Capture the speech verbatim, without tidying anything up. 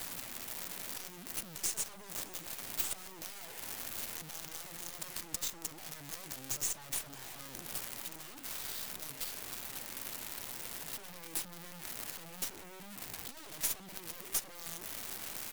And this is how we kind of find out about a lot of the other conditions in other buildings aside from our own, you know? Like, who are you reading? Financial reading? Yeah, like somebody wrote today